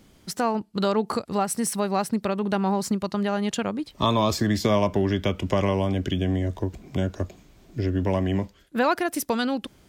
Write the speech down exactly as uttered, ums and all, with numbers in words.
Dostal do rúk vlastne svoj vlastný produkt a mohol s ním potom ďalej niečo robiť? Áno, asi by sa dala použiť táto paralela, nepríde mi ako nejaká, že by bola mimo. Veľakrát si spomenul tú